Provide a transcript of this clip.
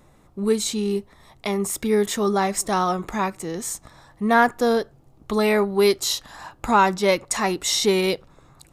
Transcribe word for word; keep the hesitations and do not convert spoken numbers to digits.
witchy and spiritual lifestyle and practice, not the Blair Witch Project type shit